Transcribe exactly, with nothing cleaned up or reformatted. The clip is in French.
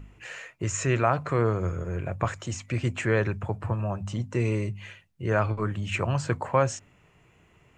Et c'est là que la partie spirituelle proprement dite et, et la religion se croisent.